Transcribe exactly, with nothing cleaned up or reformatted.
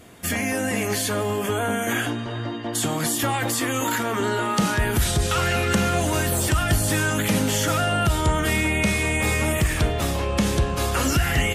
Feeling's over, so I start to come alive. I don't know what starts to control me. I let